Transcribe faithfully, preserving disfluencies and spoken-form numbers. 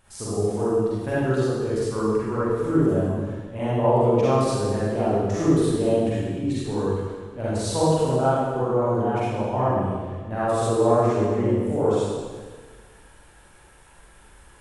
So for the defenders of Vicksburg to break through them, and although Johnston had gathered troops again to the eastward, an assault from that quarter on the National Army, now so largely reinforced,